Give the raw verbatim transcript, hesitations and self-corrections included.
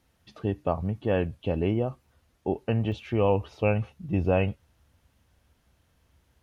Illustré par Michael Calleya au Industrial Strength Design.